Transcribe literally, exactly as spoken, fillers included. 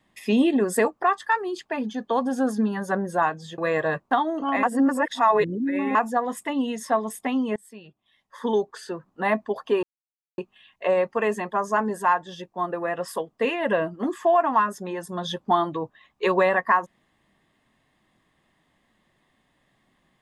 filhos, eu praticamente perdi todas as minhas amizades. Eu era tão... Ah, as amizades, elas têm isso, elas têm esse fluxo, né? Porque, é, por exemplo, as amizades de quando eu era solteira não foram as mesmas de quando eu era casada.